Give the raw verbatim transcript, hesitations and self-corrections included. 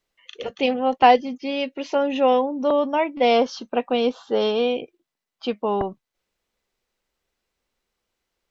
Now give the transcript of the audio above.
Eu tenho vontade de ir pro São João do Nordeste pra conhecer, tipo,